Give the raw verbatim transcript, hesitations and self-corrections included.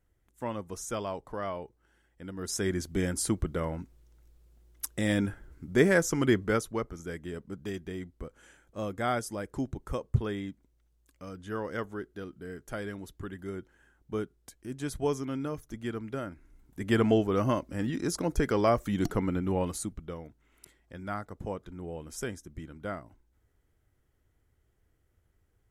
front of a sellout crowd in the Mercedes-Benz Superdome. And they had some of their best weapons that year, but they, they, but uh, guys like Cooper Kupp played, uh, Gerald Everett, their, their tight end, was pretty good, but it just wasn't enough to get them done, to get them over the hump. And you, it's going to take a lot for you to come in the New Orleans Superdome and knock apart the New Orleans Saints to beat them down.